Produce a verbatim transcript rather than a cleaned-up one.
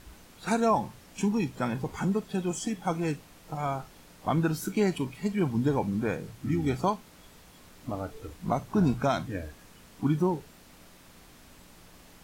사령 중국 입장에서 반도체도 수입하게 다 마음대로 쓰게 해줘, 해주면 문제가 없는데 미국에서 막았죠. 막으니까 예. 우리도